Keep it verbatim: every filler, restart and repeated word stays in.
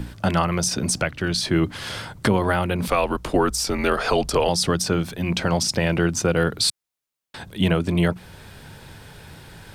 anonymous inspectors who go around and file reports, and they're held to all sorts of internal standards that are, you know, the New York